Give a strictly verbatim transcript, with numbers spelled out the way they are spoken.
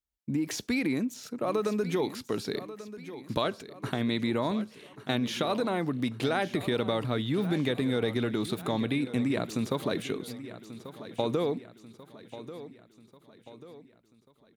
The experience rather than the jokes per se. But I may be wrong, and Shad and I would be glad to hear about how you've been getting your regular dose of comedy in the absence of live shows. Although,